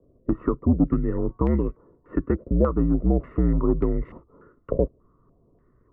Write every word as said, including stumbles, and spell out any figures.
et surtout de donner à entendre ces textes merveilleusement sombres et denses. Trop.